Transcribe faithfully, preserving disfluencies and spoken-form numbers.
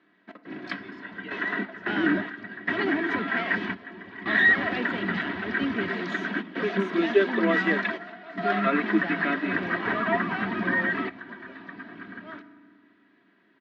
Um, coming home's okay. I'll start by saying that. I think it is. It's stressful now. Doing